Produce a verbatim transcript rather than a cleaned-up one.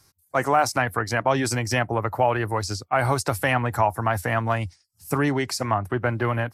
like last night, for example, I'll use an example of equality of voices. I host a family call for my family three weeks a month. We've been doing it